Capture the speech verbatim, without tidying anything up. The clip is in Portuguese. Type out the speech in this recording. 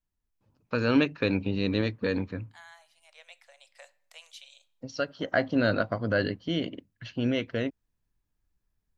Fazendo mecânica, engenharia mecânica. Ah, engenharia mecânica. Entendi. É só que aqui na, na faculdade aqui, acho que em mecânica.